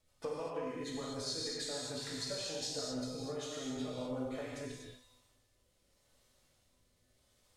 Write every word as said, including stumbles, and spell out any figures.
The lobby is where the Civic Centre's concession stands and restrooms are located.